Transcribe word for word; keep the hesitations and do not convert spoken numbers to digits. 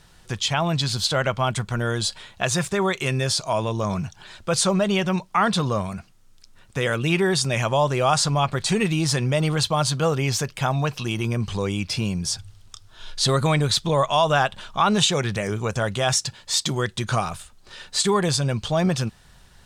the challenges of startup entrepreneurs as if they were in this all alone. But so many of them aren't alone. They are leaders and they have all the awesome opportunities and many responsibilities that come with leading employee teams. So we're going to explore all that on the show today with our guest, Stuart Ducoff. Stuart is an employment and